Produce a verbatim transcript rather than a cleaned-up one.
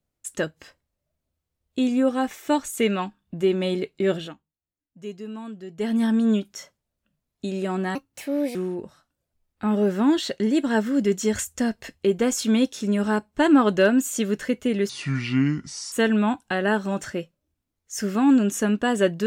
Stop. Il y aura forcément des mails urgents, des demandes de dernière minute. Il y en a toujours. En revanche, libre à vous de dire stop et d'assumer qu'il n'y aura pas mort d'homme si vous traitez le sujet seulement à la rentrée. Souvent, nous ne sommes pas à deux